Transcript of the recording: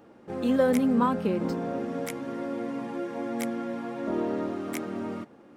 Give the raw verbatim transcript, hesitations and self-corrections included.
E-learning market.